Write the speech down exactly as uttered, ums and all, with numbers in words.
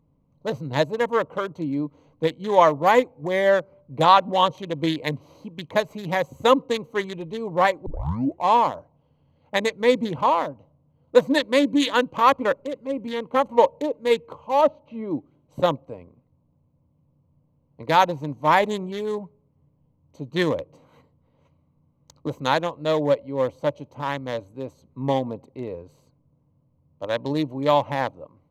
Listen, has it ever occurred to you that you are right where God wants you to be, and he, because he has something for you to do right where you are? And it may be hard. Listen, it may be unpopular. It may be uncomfortable. It may cost you something. And God is inviting you to do it. Listen, I don't know what your such a time as this moment is, but I believe we all have them.